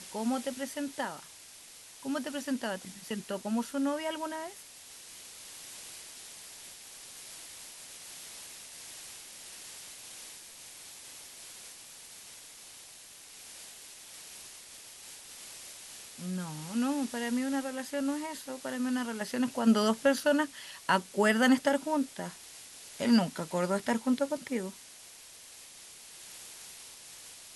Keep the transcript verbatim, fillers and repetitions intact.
¿Cómo te presentaba? ¿Cómo te presentaba? ¿Te presentó como su novia alguna vez? No, no, para mí una relación no es eso. Para mí una relación es cuando dos personas acuerdan estar juntas. Él nunca acordó estar junto contigo.